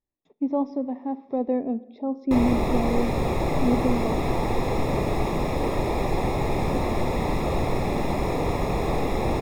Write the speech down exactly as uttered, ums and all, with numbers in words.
He's also the half-brother of Chelsea mid-player Ethan Walsh.